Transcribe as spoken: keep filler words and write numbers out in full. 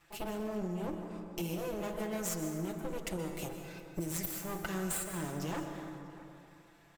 kiramu nnyo era endagala zonna ku bitooke ne zifuuka nsanja